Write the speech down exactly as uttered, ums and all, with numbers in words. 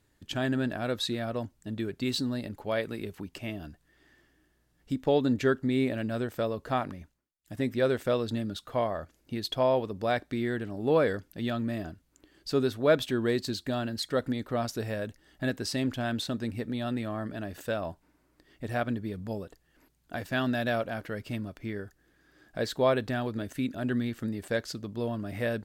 Chinaman out of Seattle and do it decently and quietly if we can. He pulled and jerked me, and another fellow caught me. I think the other fellow's name is Carr. He is tall with a black beard and a lawyer, a young man. So this Webster raised his gun and struck me across the head, and at the same time something hit me on the arm and I fell. It happened to be a bullet. I found that out after I came up here. I squatted down with my feet under me from the effects of the blow on my head,